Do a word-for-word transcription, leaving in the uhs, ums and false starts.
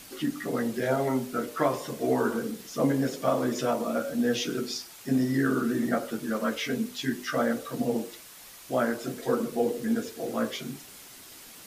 keep going down across the board. And some municipalities have uh, initiatives in the year leading up to the election to try and promote why it's important to vote in municipal elections.